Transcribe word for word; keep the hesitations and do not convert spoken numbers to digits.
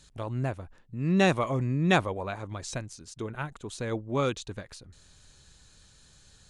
and I'll never, never, oh never will I have my senses do an act or say a word to vex him.